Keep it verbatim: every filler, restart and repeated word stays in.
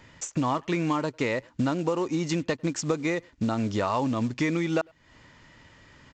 Snorkelling ಮಾಡಕ್ಕೆ ನಂಗೆ ಬರೋ ಈಜಿಂಗ್ ಟೆಕ್ನಿಕ್ಸ್ ಬಗ್ಗೆ ನಂಗೆ ಯಾವ ನಂಬಿಕೆನೂ ಇಲ್ಲ.